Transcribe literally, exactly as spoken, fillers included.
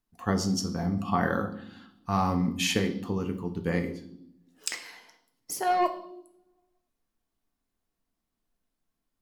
presence of empire um, shape political debate? So